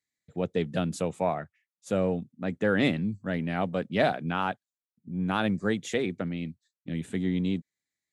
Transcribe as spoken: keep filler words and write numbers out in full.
what they've done so far. So like they're in right now, but yeah, not, not in great shape. I mean, you know, you figure you need